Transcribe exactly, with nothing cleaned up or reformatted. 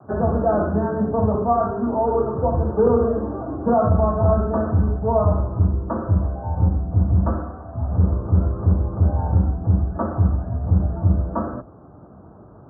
Some of y'all jamming from the five two oh in the fucking building. Shout out to my guys, jamming as well.